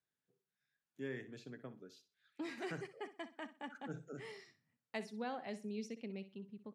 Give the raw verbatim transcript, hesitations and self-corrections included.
Yay, mission accomplished. As well as music and making people